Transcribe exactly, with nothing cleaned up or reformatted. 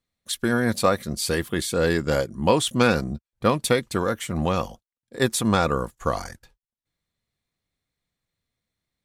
experience, I can safely say that most men don't take direction well. It's a matter of pride.